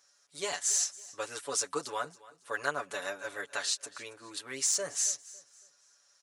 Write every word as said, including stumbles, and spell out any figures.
Yes, but it was a good one, for none of them have ever touched the Green Gooseberry since.